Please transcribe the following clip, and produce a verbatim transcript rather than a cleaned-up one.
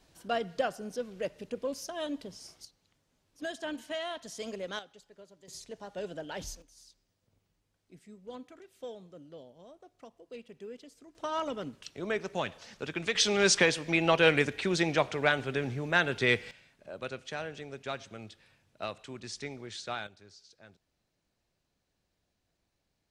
by dozens of reputable scientists. It's most unfair to single him out just because of this slip-up over the license. If you want to reform the law, the proper way to do it is through Parliament. You make the point that a conviction in this case would mean not only the accusing Doctor Ranford of inhumanity, uh, but of challenging the judgment of two distinguished scientists and...